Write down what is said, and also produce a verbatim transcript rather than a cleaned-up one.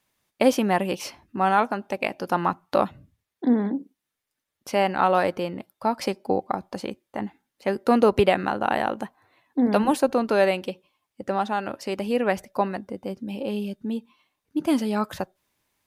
esimerkiksi mä oon alkanut tekemään tuota mattoa. Mm. Sen aloitin kaksi kuukautta sitten. Se tuntuu pidemmältä ajalta. Mm. Mutta musta tuntuu jotenkin, että mä oon saanut siitä hirveästi kommentteja, että ei, että mi, miten sä jaksat